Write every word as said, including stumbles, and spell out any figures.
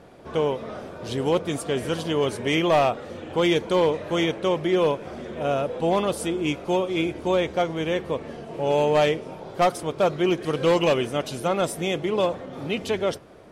To životinska izdržljivost bila, koji je to, koji je to bio uh, ponos i ko, i ko je, kako bi rekao, ovaj, kako smo tad bili tvrdoglavi. Znači, za nas nije bilo ničega što